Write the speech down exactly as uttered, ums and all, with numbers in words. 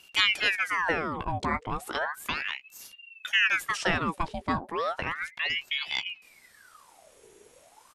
That is his food and darkness and silence. That is the shadows that he felt breathing.